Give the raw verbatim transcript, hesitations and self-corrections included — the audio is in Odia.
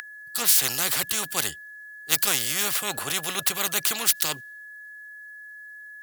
ଏକ ସେନା ଘାଟି ଉପରେ ଏକ ୟୁଏଫଓ ଘୁରି ବୁଲୁଥିବାର ଦେଖି ମୁଁ ସ୍ତବ୍ଧ